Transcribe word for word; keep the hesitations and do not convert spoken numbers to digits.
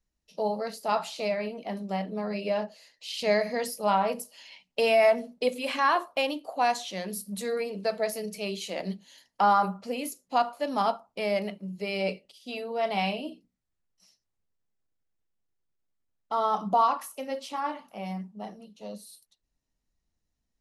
over, stop sharing, and let Maria share her slides. And if you have any questions during the presentation, um, please pop them up in the Q and A uh, box in the chat. And let me just